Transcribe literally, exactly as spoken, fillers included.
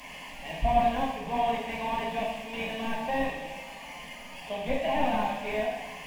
And probably not the only thing on it just for me and myself. So get the hell out of here.